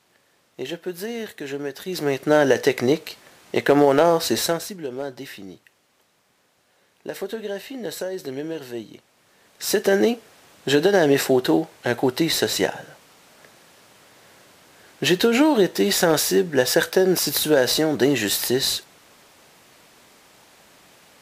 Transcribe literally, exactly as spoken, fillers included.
Et je peux dire que je maîtrise maintenant la technique et que mon art s'est sensiblement défini. La photographie ne cesse de m'émerveiller. Cette année, je donne à mes photos un côté social. J'ai toujours été sensible à certaines situations d'injustice